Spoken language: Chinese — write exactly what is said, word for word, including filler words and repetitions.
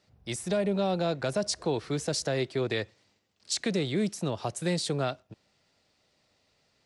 イスラエル側がガザ地区を封鎖した影響で、地区で唯一の発電所が